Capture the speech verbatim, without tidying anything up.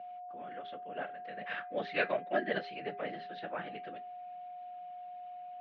Como el oso polar, ¿me entiendes? Música con cuál de los siguientes países asocia Evangelito.